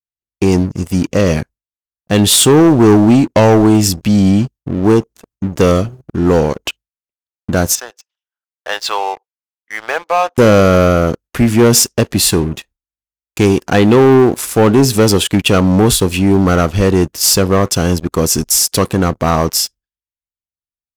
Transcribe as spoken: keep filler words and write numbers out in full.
in the air. And so will we always be with the Lord. That's it. And so remember the previous episode. Okay, I know for this verse of scripture, most of you might have heard it several times because it's talking about